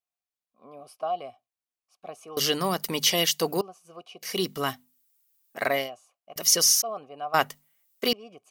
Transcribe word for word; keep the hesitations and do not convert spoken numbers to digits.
«Не устали?» — спросил жену, отмечая, что голос звучит хрипло. «Рэс, это все сон виноват. Привидится.